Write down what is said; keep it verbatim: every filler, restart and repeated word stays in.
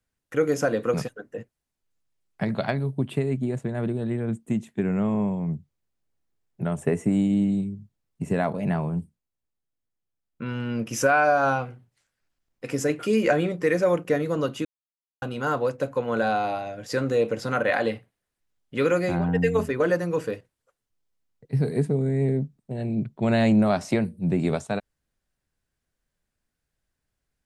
Creo que sale No, próximamente. algo, algo escuché de que iba a salir una película de Lilo y Stitch, pero no, no sé si, si será buena, weón. Mm, quizá. Es que ¿sabes qué? A mí me interesa porque a mí cuando chico animada, pues esta es como la versión de personas reales. Yo creo que igual le Ah, tengo fe, igual le tengo fe. eso, eso es una- como una innovación de que pasara